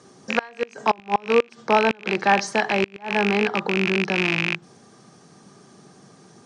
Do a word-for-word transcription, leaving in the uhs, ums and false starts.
Les bases o mòduls poden aplicar-se aïlladament o conjuntament.